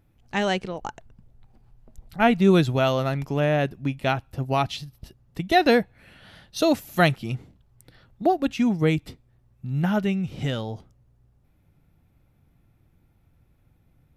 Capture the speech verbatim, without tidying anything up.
I like it a lot. I do as well, and I'm glad we got to watch it together. So, Frankie, what would you rate Notting Hill?